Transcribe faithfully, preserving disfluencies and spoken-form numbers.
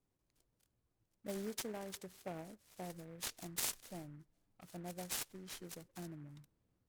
They utilize the fur, feathers, and skin of another species of animal.